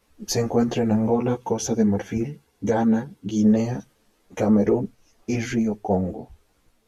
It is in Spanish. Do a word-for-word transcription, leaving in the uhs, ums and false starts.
Se encuentra en Angola, Costa de Marfil, Ghana, Guinea, Camerún y río Congo.